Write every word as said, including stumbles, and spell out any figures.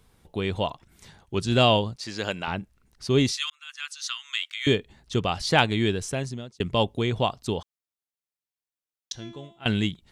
规划。我知道其实很难，所以希望大家至少每个月就把下个月的三十秒简报规划做好。成功案例